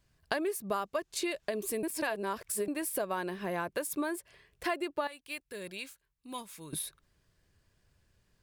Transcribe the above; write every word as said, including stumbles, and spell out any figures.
أمِس باپتھ چھِ أمۍ سٕنٛدِس روناق سٕنٛدِس سوانح حیاتس منٛز تھدِ پایہِ کہِ تعریف محفوٗظ۔